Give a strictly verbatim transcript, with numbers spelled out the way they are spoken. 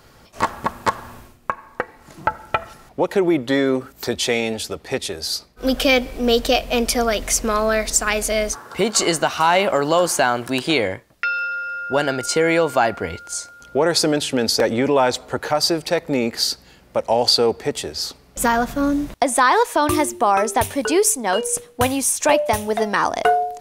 What could we do to change the pitches? We could make it into like smaller sizes. Pitch is the high or low sound we hear when a material vibrates. What are some instruments that utilize percussive techniques but also pitches? Xylophone. A xylophone has bars that produce notes when you strike them with a mallet.